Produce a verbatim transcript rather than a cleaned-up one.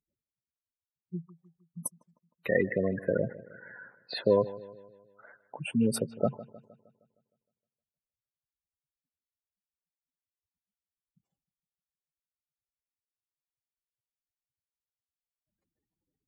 क्या ही कमेंट करें, सो कुछ नहीं हो सकता।